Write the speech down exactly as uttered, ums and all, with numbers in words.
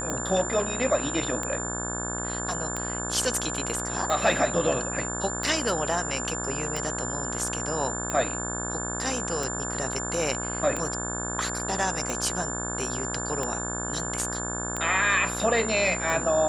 東京にいればいいでしょうぐらい。あの一つ聞いていいですか？あ、はいはい、どうぞどうぞ。はい、北海道もラーメン結構有名だと思うんですけど、はい、北海道に比べて、はい、もう博多ラーメンが一番っていうところは何ですか？ああ、それね、あの